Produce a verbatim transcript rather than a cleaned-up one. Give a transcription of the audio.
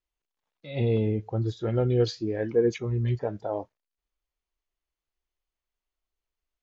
Eh, cuando estuve en la universidad, el derecho a mí me encantaba.